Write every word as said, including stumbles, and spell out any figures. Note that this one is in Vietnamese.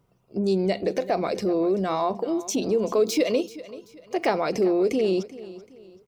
nhìn nhận được tất cả mọi thứ nó cũng chỉ như một câu chuyện ý. Tất cả mọi thứ thì